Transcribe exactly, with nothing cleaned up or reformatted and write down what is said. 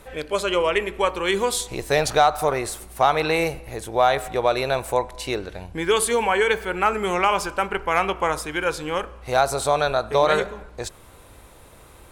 Mi esposa Jovalyn y cuatro hijos. He thanks God for his family, his wife Jovalyn and four children. Mis dos hijos mayores, Fernando y Mirolava, se están preparando para servir al Señor. He has a son and a daughter.